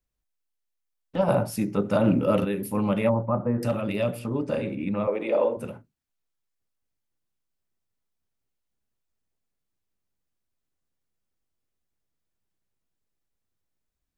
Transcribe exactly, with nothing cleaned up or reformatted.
Ya, sí, total, arre- formaríamos parte de esta realidad absoluta y, y no habría otra.